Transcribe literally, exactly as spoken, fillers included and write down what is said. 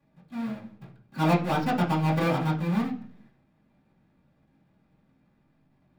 hmm. Kalau puasa tanpa ngobrol sama Tuhan